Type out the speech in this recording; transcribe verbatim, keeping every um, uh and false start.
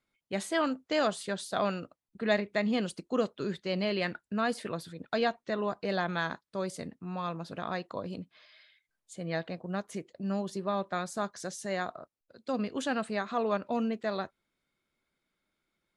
Ja se on teos, jossa on kyllä erittäin hienosti kudottu yhteen neljän naisfilosofin ajattelua, elämää toisen maailmansodan aikoihin. Sen jälkeen, kun natsit nousi valtaan Saksassa. Ja Tommi Usanovia haluan onnitella